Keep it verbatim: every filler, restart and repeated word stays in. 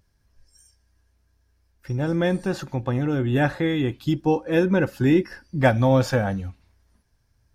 Finalmente su compañero de viaje y equipo Elmer Flick ganó ese año.